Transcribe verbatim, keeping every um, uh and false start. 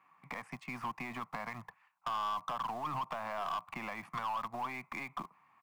एक ऐसी चीज होती है जो पेरेंट का रोल होता है आपकी लाइफ में, और वो एक एक